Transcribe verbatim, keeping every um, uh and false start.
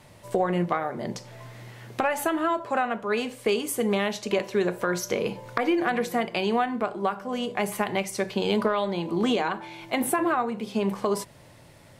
foreign environment. But I somehow put on a brave face and managed to get through the first day. I didn't understand anyone, but luckily I sat next to a Canadian girl named Leah, and somehow we became close.